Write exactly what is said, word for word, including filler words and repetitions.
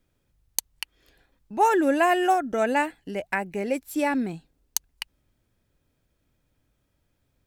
Bɔɔlu la lɔ ɖɔ la le agelétia me.